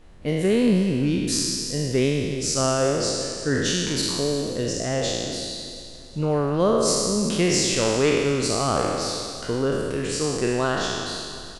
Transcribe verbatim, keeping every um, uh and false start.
And then he weeps, and vain sighs, her cheek is cold as ashes. Nor love's own kiss shall wake those eyes to lift their silken lashes.